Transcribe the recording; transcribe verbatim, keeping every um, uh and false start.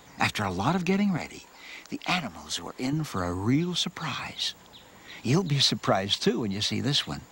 After a lot of getting ready, the animals were in for a real surprise. You'll be surprised, too, when you see this one.